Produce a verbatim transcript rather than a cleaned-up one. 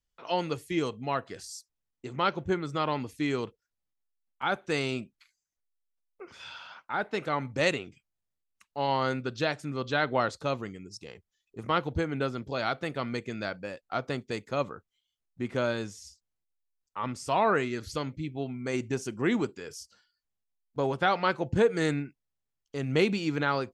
on the field, Marcus, if Michael Pittman's not on the field, I think I think I'm betting on the Jacksonville Jaguars covering in this game. If Michael Pittman doesn't play, I think I'm making that bet. I think they cover, because I'm sorry if some people may disagree with this, but without Michael Pittman and maybe even Alec